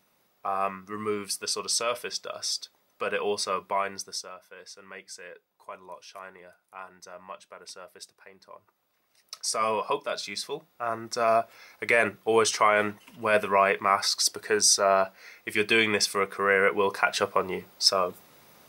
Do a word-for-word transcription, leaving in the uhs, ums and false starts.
um, removes the sort of surface dust, but it also binds the surface and makes it quite a lot shinier and a much better surface to paint on. So I hope that's useful, and uh, again, always try and wear the right masks, because uh, if you're doing this for a career, it will catch up on you. So